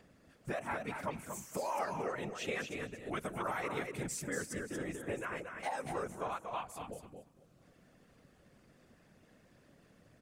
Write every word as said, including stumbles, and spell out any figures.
that have become far more enchanted with a variety of conspiracy theories than I ever thought possible.